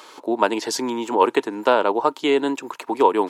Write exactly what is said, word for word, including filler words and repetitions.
만약에 재승인이 좀 어렵게 된다라고 하기에는 좀 그렇게 보기 어려운